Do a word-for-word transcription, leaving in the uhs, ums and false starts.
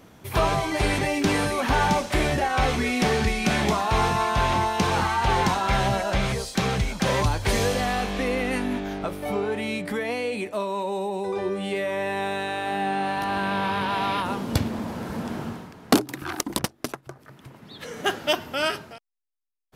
Footy great, oh yeah.